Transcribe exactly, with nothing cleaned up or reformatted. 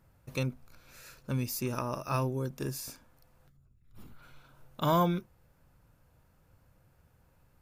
I can, let me see how I'll word this. Um,